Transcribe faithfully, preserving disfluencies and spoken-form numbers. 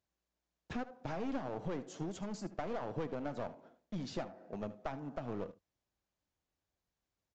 他百老汇橱窗是百老汇的那种意象，我们搬到了